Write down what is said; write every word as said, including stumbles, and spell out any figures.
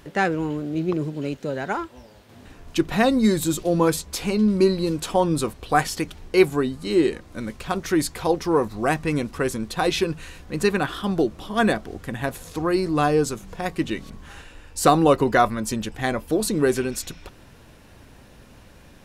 Japan uses almost ten million tonnes of plastic every year, and the country's culture of wrapping and presentation means even a humble pineapple can have three layers of packaging. Some local governments in Japan are forcing residents to